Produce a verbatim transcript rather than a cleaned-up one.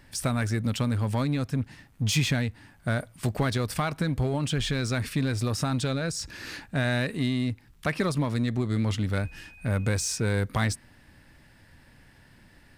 w Stanach Zjednoczonych o wojnie. O tym dzisiaj w Układzie Otwartym. Połączę się za chwilę z Los Angeles i takie rozmowy nie byłyby możliwe bez państwa.